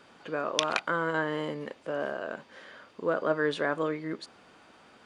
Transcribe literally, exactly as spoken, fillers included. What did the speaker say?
about a lot on the Wet Lovers Ravelry groups.